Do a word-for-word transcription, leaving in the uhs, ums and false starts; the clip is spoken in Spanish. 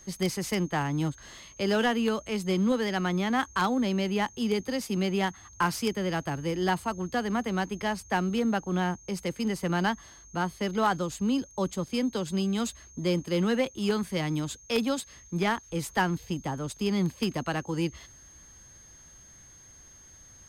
de sesenta años. El horario es de nueve de la mañana a una y media y de tres y media a siete de la tarde. La Facultad de Matemáticas también vacuna este fin de semana. Va a hacerlo a dos mil ochocientos niños de entre nueve y once años. Ellos ya están citados, tienen cita para acudir.